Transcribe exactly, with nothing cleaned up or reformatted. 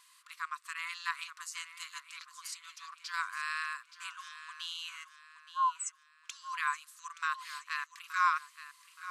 Repubblica Mattarella e il Presidente del Consiglio Giorgia eh, Meloni, eh, dura in forma eh, privata.